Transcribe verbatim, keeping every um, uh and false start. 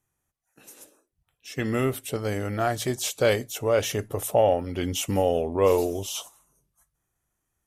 She moved to the United States where she performed in small roles.